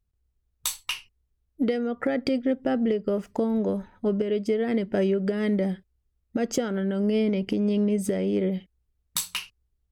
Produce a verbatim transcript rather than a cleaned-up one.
Democratic Republic of Congo obedo jirani pa Uganda ma con onongo ngene ki nying ni Zaire.